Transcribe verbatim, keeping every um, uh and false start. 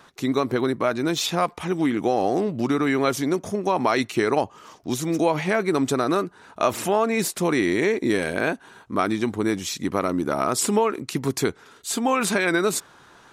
긴 건 백 원이 빠지는 샵 팔구일공, 무료로 이용할 수 있는 콩과 마이키에로 웃음과 해악이 넘쳐나는 아, 퍼니 스토리, 예, 많이 좀 보내주시기 바랍니다. 스몰 기프트, 스몰 사연에는